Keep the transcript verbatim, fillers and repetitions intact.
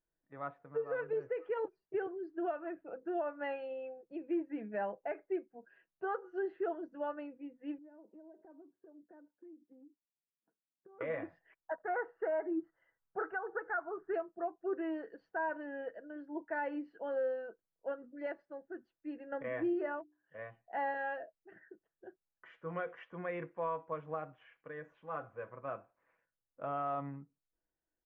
Eu acho que também Tu já dava viste jeito. aqueles filmes do Homem, do Homem Invisível? É que tipo, todos os filmes do Homem Invisível, ele acaba por ser um bocado creepy. Todos, É, até as séries, porque eles acabam sempre ou por eh, estar eh, nos locais eh, onde mulheres estão-se a despir e não é, deviam. é. Ah, Costuma, costuma ir para, para os lados, para esses lados, é verdade.